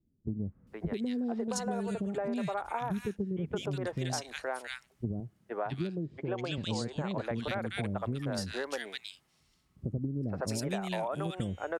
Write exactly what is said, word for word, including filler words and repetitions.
Pinyas. Kasi bahala mo na biglayan na paraan. Dito tumira si Anne Frank. Diba? Biglang may story na. O like, kunwari, pumunta kami sa Germany. Sasabihin nila, o ano